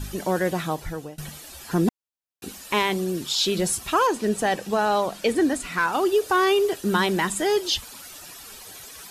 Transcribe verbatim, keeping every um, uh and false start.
in order to help her with her money. And she just paused and said, well, isn't this how you find my message?